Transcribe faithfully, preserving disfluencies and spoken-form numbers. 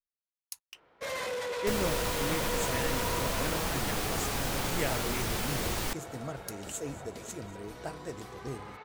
Es lo que se han pasado día de este martes seis de diciembre, tarde de poder.